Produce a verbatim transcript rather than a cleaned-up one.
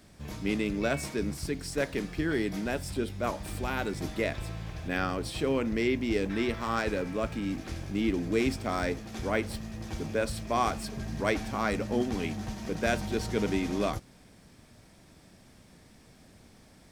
meaning less than six second period, and that's just about flat as it gets. Now it's showing maybe a knee high to lucky knee to waist high, right, the best spots, right tide only, but that's just going to be luck.